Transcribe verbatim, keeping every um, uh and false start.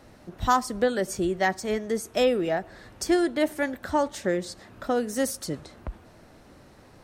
possibility that in this area two different cultures coexisted.